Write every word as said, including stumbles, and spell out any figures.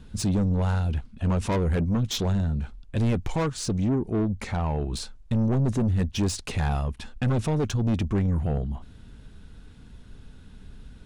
As a young lad, and my father had much land, and he had parks of year-old cows, and one of them had just calved, and my father told me to bring her home.